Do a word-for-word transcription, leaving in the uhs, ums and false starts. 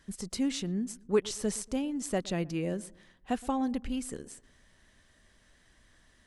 Institutions which sustained such ideas have fallen to pieces.